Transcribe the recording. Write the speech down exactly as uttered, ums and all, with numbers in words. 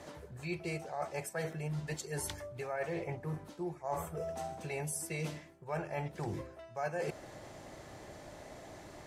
we take a X Y plane which is divided into two half planes, say one and two, by the